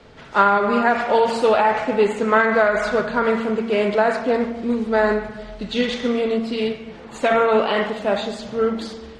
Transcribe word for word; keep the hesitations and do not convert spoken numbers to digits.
Uh, we have also activists among us who are coming from the gay and lesbian movement, the Jewish community, several anti-fascist groups,